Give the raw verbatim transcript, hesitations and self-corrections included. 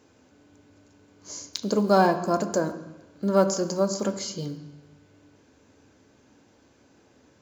другая карта двадцать два сорок семь